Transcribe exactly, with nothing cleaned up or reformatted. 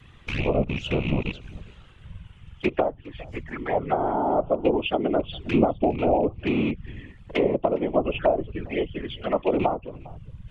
Κοιτάξτε, συγκεκριμένα θα μπορούσαμε να, να πούμε ότι ε, παραδείγματος χάρη στη διαχείριση των απορριμμάτων